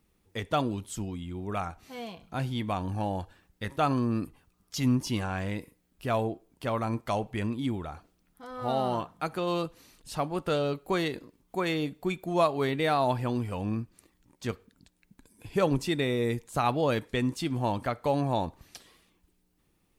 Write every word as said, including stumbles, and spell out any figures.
会当有自由啦，啊，希望吼会当真正的交交人交朋友啦，吼、哦，啊个差不多过过几句啊话了，雄雄就向即个查某的编辑吼，甲讲吼，